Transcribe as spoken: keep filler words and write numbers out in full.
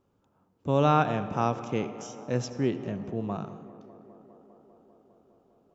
Polar and Puff Cakes Espirit and Puma